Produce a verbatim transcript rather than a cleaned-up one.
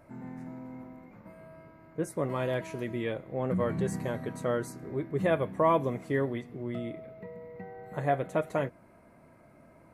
This one might actually be a, one of our discount guitars. We, we have a problem here. We, we, I have a tough time